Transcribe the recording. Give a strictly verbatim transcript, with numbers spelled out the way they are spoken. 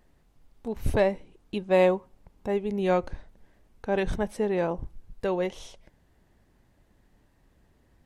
Bwffe, ifew, daufiniog, goruwch naturiol, dywyll.